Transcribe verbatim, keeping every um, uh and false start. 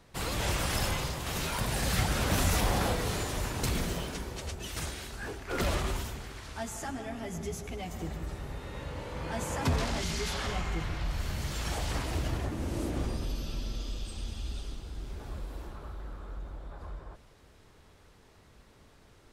A summoner has disconnected. A summoner has disconnected.